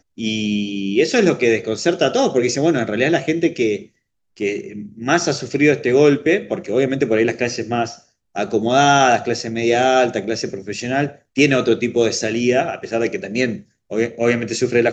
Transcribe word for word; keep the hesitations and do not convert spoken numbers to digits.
Y eso es lo que desconcerta a todos, porque dicen, bueno, en realidad la gente que, que más ha sufrido este golpe, porque obviamente por ahí las clases más acomodadas, clase media alta, clase profesional, tiene otro tipo de salida, a pesar de que también obvi- obviamente sufre la